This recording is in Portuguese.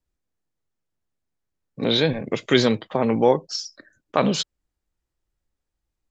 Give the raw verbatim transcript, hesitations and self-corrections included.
Mas é, mas por exemplo, pá, no boxe, pá, nos